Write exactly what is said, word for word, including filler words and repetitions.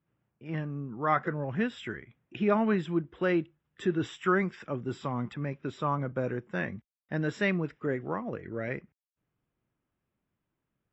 in rock and roll history. He always would play to the strength of the song to make the song a better thing. And the same with Gregg Rolie, right?